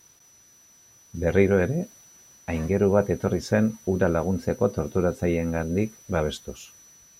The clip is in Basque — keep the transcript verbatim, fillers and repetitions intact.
Berriro ere, aingeru bat etorri zen hura laguntzeko torturatzaileengandik babestuz.